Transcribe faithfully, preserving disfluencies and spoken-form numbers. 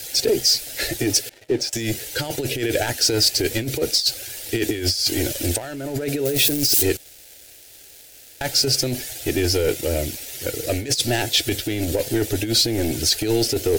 states. It's it's the complicated access to inputs. It is, you know, environmental regulations. It tax system. It is a um, a mismatch between what we're producing and the skills that the